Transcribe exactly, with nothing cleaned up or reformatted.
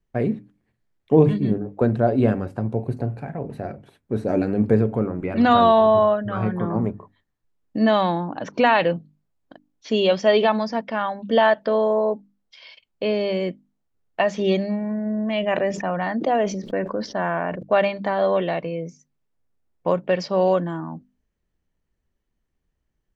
Ahí. Uy, y Ujú. uno encuentra, y además tampoco es tan caro, o sea, pues, pues hablando en peso colombiano también es No, más no, no, económico. no, es claro. Sí, o sea, digamos acá un plato eh, así en un mega restaurante a veces puede costar cuarenta dólares por persona.